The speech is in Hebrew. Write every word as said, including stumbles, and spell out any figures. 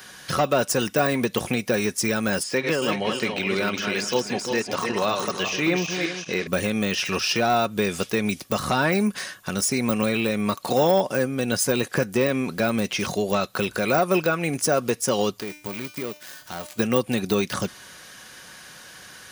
פתחה בעצלתיים בתוכנית היציאה מהסגר למרות גילוים של עשרות מוקדי תחלואה חדשים, בהם שלושה בבתי מטבחיים. הנשיא עמנואל מקרון מנסה לקדם גם את שחרור הכלכלה, אבל גם נמצא בצרות פוליטיות. ההפגנות נגדו התחדשו